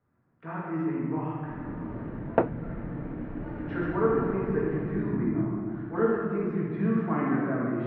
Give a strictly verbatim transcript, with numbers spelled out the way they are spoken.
God is a rock. Church, what are the things that you do lean on? What are the things you do find your foundation?